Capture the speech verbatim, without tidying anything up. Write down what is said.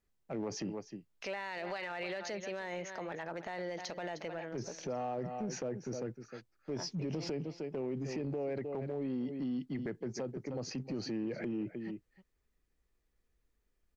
Algo así, algo así. Claro, bueno, Bariloche encima es como la capital del chocolate para nosotros. Exacto, exacto, exacto. exacto. Pues así yo no sé, no sé, te voy diciendo a ver cómo y, y, y ve pensando qué más sitios y... y, y